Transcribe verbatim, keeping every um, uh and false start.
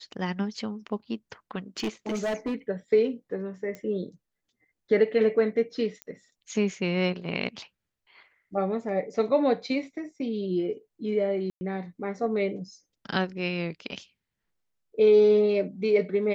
la noche un poquito con Un chistes. ratito, sí. Entonces no sé si quiere que le cuente chistes. Sí, sí, dele, dele. Vamos a ver. Son como chistes y, y de adivinar, más o menos. Ok, ok. Eh, di el primero.